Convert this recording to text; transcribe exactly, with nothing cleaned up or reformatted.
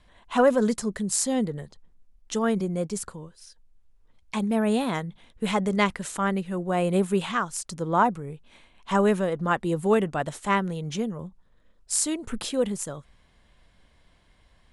however little concerned in it, joined in their discourse. And Marianne, who had the knack of finding her way in every house to the library, however it might be avoided by the family in general, soon procured herself